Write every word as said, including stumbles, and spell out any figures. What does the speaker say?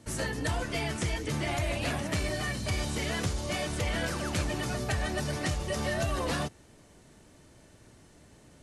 So no dancing today. I feel like dancing, dancing, even if I find nothing left to do.